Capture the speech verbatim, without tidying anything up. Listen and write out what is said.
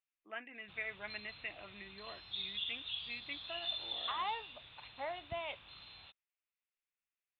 London is very reminiscent of New York. Do you think? Do you think that? Or I've heard that